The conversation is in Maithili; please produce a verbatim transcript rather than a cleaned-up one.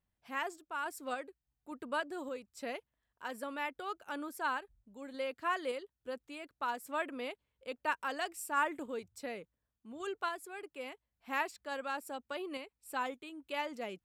हैस्ड पासवर्ड कूटबद्ध होइत छै आ जोमैटोक अनुसार गूढ़लेखा लेल प्रत्येक पासवर्डमे एकटा अलग 'साल्ट' होइत छै, मूल पासवर्डकेँ हैश करबासँ पहिने साल्टिंग कयल जायत।